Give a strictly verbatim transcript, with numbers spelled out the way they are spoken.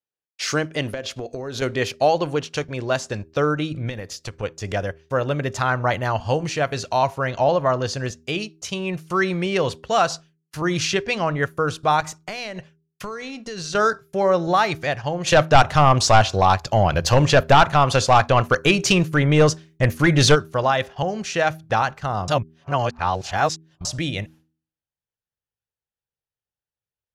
shrimp and vegetable orzo dish, all of which took me less than thirty minutes to put together. For a limited time right now, Home Chef is offering all of our listeners eighteen free meals, plus free shipping on your first box and free dessert for life at homechef.com slash locked on. That's homechef.com slash locked on for eighteen free meals and free dessert for life. homechef dot com. No, I'll be in